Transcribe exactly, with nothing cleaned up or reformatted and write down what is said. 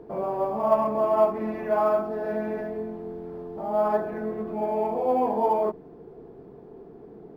Amaviate, adjutor.